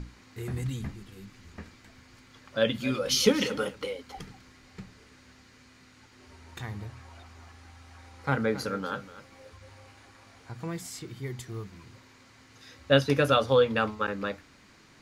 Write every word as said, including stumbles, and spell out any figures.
A very good idea. Are you sure about that? Kinda. Kinda maybe so or not. How come I hear two of you? That's because I was holding down my mic.